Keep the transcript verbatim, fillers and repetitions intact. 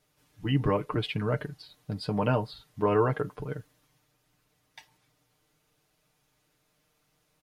We brought Christian records, and someone else brought a record player.